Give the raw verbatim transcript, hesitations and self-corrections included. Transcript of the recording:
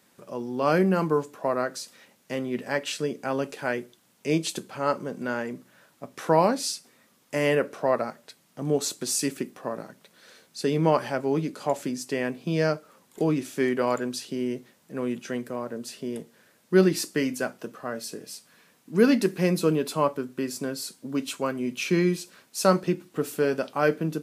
a low number of products, and you'd actually allocate each department name a price and a product, a more specific product. So you might have all your coffees down here, all your food items here, and all your drink items here. Really speeds up the process. Really depends on your type of business, which one you choose. Some people prefer the open